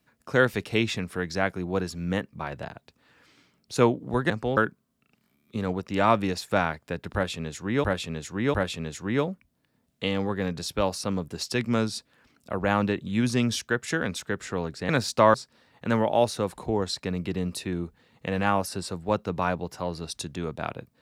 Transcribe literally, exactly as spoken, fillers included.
clarification for exactly what is meant by that. So we're going to start, you know, with the obvious fact that depression is real, depression is real, depression is real, and we're going to dispel some of the stigmas around it using scripture and scriptural examples. Start, and then we're also, of course, going to get into an analysis of what the Bible tells us to do about it.